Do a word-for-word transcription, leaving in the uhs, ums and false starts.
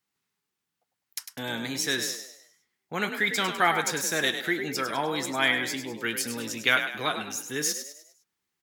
Um, he says, one of Crete's own prophets has said it, Cretans are always liars, evil brutes, and lazy gluttons. This